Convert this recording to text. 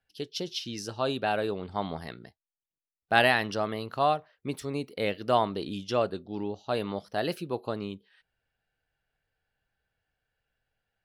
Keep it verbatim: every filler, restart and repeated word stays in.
که چه چیزهایی برای اونها مهمه. برای انجام این کار میتونید اقدام به ایجاد گروه‌های مختلفی بکنید